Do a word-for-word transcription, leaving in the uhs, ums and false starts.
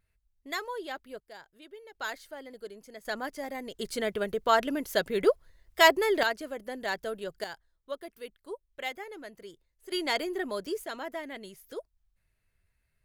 నమో app యొక్క విభిన్న పార్శ్వాలను గురించిన సమాచారాన్ని ఇచ్చినటువంటి పార్లమెంట్ సభ్యుడు కర్నల్ రాజ్యవర్ధన్ రాఠౌడ్ యొక్క ఒక ట్వీట్కు ప్రధాన మంత్రి శ్రీ నరేంద్ర మోదీ సమాధానాన్ని ఇస్తూ,